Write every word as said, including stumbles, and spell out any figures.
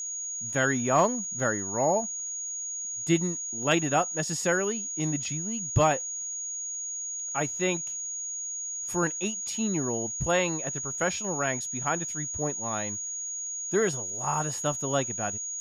very young, very raw. Didn't light it up necessarily in the G League, but I think for an eighteen-year-old playing at the professional ranks behind the three-point line, there is a lot of stuff to like about him.